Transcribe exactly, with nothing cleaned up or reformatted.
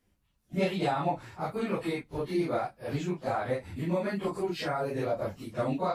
E arriviamo a quello che poteva risultare il momento cruciale della partita. Un